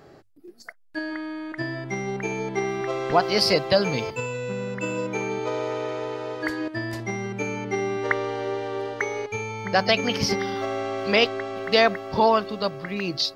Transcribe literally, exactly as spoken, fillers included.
What is it? Tell me. The technique is make their fall to the bridge.